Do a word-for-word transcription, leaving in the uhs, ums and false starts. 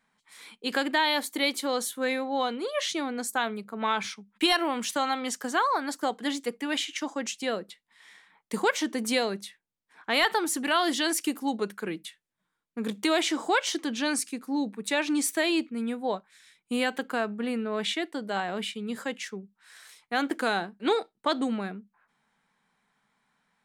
И когда я встретила своего нынешнего наставника Машу, первым, что она мне сказала, она сказала: подожди, так ты вообще что хочешь делать? Ты хочешь это делать? А я там собиралась женский клуб открыть. Она говорит: ты вообще хочешь этот женский клуб? У тебя же не стоит на него. И я такая: блин, ну вообще-то да, я вообще не хочу. И она такая: ну, подумаем.